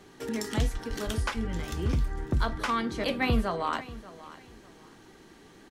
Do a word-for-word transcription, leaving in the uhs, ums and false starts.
Here's my cute little student I D. A poncho. It rains a lot.